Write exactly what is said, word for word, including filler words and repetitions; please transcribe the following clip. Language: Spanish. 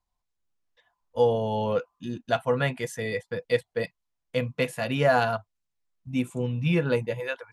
o l- la forma en que se espe- espe- empezaría a difundir la inteligencia